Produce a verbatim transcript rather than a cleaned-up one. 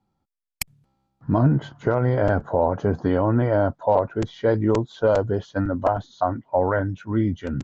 Montjoli Airport is the only airport with scheduled service in the Bas-Saint-Laurent region.